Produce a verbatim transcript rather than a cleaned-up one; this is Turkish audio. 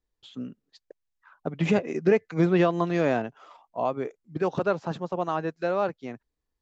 işte. Abi düşe, direkt gözüme canlanıyor yani. Abi bir de o kadar saçma sapan adetler var ki yani.